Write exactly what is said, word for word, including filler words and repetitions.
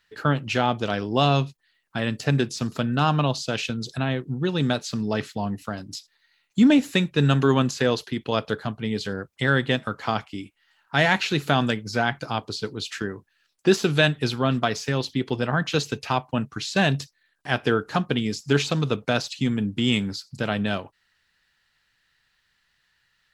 current job that I love. I attended some phenomenal sessions, and I really met some lifelong friends. You may think the number one salespeople at their companies are arrogant or cocky. I actually found the exact opposite was true. This event is run by salespeople that aren't just the top one percent at their companies. They're some of the best human beings that I know.